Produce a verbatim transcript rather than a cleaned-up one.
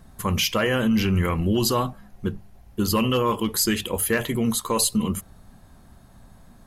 von Steyr-Ingenieur Moser mit besonderer Rücksicht auf Fertigungskosten und